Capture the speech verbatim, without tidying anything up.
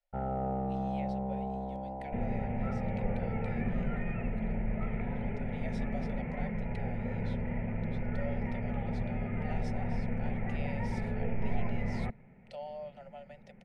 Y eso pues, y yo me encargo de, de hacer que todo quede bien, que la, que la, la teoría se pase a la práctica y eso. Entonces todo el tema relacionado a plazas, parques, jardines, todo normalmente